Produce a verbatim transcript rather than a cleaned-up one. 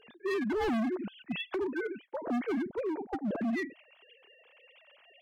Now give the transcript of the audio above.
Biz de oluyoruz, işte oluyoruz falan.